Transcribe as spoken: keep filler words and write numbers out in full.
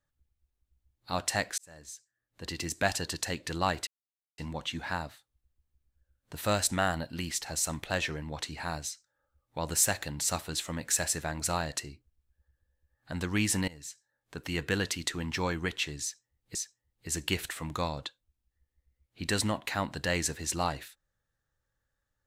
Our text says that it is better to take delight in what you have. The first man at least has some pleasure in what he has, while the second suffers from excessive anxiety. And the reason is that the ability to enjoy riches is, is a gift from God. He does not count the days of his life,